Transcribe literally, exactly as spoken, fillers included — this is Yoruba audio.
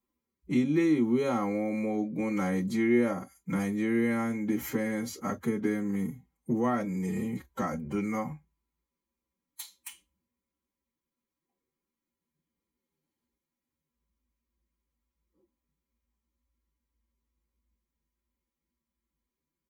Ilé-ìwé àwọn ọmọ ogun Nàìjíríà Nigerian Defence Academy wà ní Kaduna.